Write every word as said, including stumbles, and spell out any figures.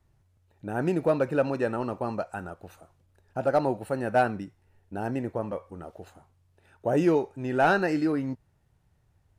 Naamini kwamba kila mmoja anaona kwamba anakufa. Hata kama ukufanya dhambi, naamini kwamba unakufa. Kwa hiyo ni laana iliyo